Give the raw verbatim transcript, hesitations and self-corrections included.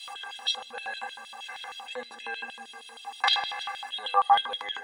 Not bad. Pin's good. And then right click here.